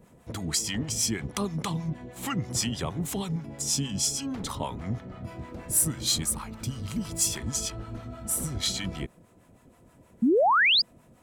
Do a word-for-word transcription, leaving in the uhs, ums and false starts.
笃行显担当，奋楫扬帆起新程。四十载砥砺前行，四十年。